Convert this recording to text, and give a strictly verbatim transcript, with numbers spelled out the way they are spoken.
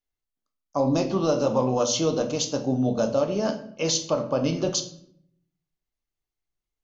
El mètode d'avaluació d'aquesta convocatòria és per panell d'expedients.